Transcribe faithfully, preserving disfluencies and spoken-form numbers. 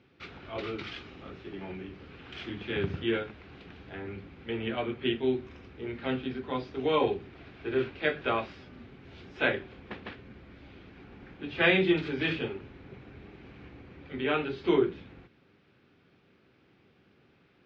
Others are sitting on the two chairs here, and many other people in countries across the world that have kept us safe. The change in position can be understood